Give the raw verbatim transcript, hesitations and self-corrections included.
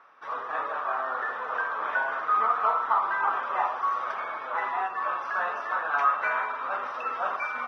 Don't come yet. And then let's say, let's, let's